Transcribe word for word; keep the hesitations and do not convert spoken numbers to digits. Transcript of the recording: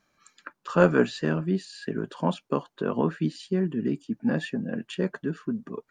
Travel Service est le transporteur officiel de l'équipe nationale tchèque de football.